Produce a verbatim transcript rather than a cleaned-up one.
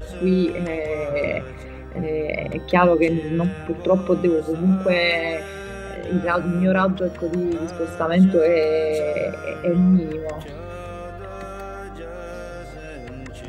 Qui è, è, è chiaro che non, purtroppo devo comunque, il, il mio raggio ecco, di, di spostamento è, è, è minimo.